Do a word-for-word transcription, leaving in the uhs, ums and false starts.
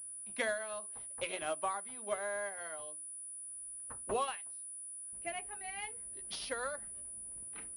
Girl in a Barbie world. What? Can I come in? Sure.